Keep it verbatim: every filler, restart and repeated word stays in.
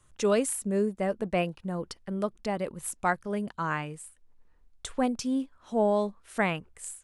Joyce smoothed out the banknote and looked at it with sparkling eyes. Twenty whole francs.